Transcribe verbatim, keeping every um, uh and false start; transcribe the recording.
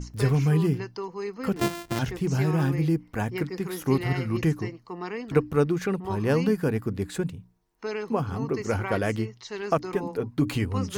जब मैले स्वार्थी भएर हामीले प्राकृतिक स्रोतहरू लुटेको र प्रदूषण फैल्याउँदै गरेको देख्छु नि, म हाम्रो ग्रहका लागि अत्यन्त दुखी हुन्छु।